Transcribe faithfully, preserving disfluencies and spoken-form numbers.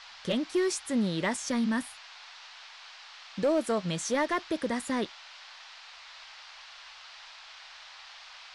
研究室にいらっしゃいます。どうぞ召し上がってください。